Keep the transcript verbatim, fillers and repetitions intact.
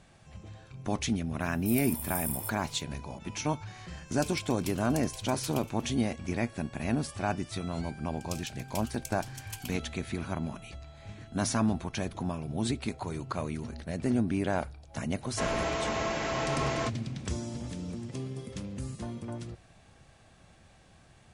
Počinjemo ranije i trajemo kraće nego obično, zato što od jedanaest časova počinje direktan prenos tradicionalnog novogodišnjeg koncerta Bečke filharmonije. Na samom početku malo muzike koju, kao i uvek nedeljom, bira Tanja Kosanović.